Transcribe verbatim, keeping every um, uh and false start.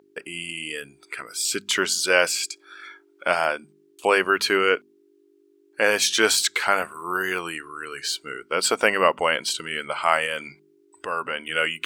and kind of citrus zest uh, flavor to it. And it's just kind of really, really smooth. That's the thing about Blanton's to me in the high-end bourbon. You know, you